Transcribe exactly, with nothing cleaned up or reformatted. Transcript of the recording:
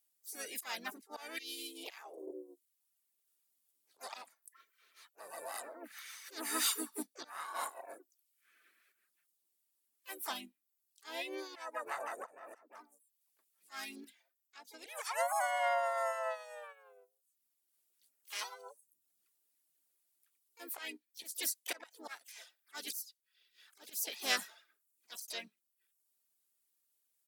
so that you find nothing to worry. I'm fine. I'm fine. Absolutely. I'm fine. Just, just go back to work. I'll just, I'll just sit here, dusting.